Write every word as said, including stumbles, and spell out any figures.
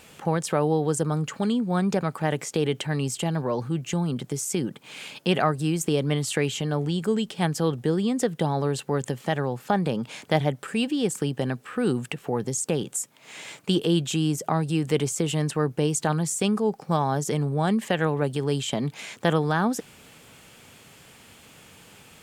Ports Rowell was among twenty-one Democratic state attorneys general who joined the suit. It argues the administration illegally canceled billions of dollars worth of federal funding that had previously been approved for the states. The A Gs argue the decisions were based on a single clause in one federal regulation that allows